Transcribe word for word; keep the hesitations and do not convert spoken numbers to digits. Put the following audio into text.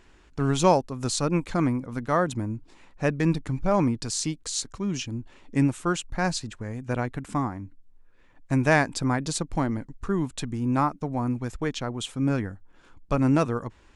The result of the sudden coming of the guardsmen had been to compel me to seek seclusion in the first passageway that I could find, and that, to my disappointment, proved to be not the one with which I was familiar, but another